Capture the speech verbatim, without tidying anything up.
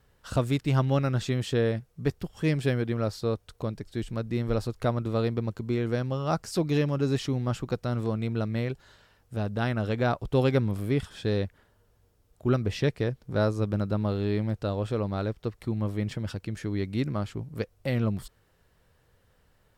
חוויתי המון אנשים שבטוחים שהם יודעים לעשות קונטקסט סוויץ' מדהים ולעשות כמה דברים במקביל, והם רק סוגרים עוד איזשהו משהו קטן ועונים למייל, ועדיין הרגע, אותו רגע מביך שכולם בשקט, ואז הבן אדם מרים את הראש שלו מהלפטופ, כי הוא מבין שמחכים שהוא יגיד משהו, ואין לו מושג.